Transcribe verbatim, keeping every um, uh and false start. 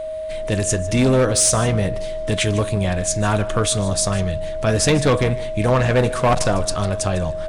that it's a dealer assignment that you're looking at. It's not a personal assignment. By the same token, you don't want to have any crossouts on a title.